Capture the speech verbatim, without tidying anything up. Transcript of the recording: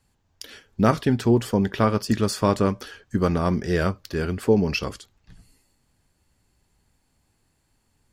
Nach dem Tod von Clara Zieglers Vater übernahm er deren Vormundschaft.